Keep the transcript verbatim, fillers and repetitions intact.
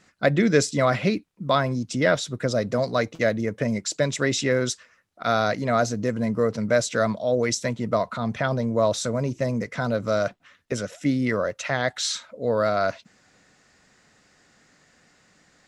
I do this, you know, I hate buying E T Fs because I don't like the idea of paying expense ratios. Uh, you know, as a dividend growth investor, I'm always thinking about compounding wealth. So anything that kind of uh, is a fee or a tax or uh,